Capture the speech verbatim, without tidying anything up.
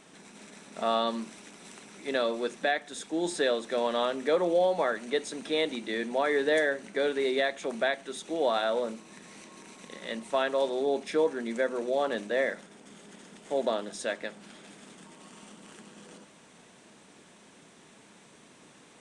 Um, you know, with back to school sales going on, go to Walmart and get some candy, dude. And while you're there, go to the actual back to school aisle and and find all the little children you've ever wanted there. Hold on a second.